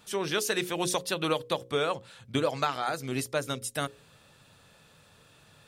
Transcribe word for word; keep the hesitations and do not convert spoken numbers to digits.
Ça les fait ressortir de leur torpeur, de leur marasme, l'espace d'un petit instant.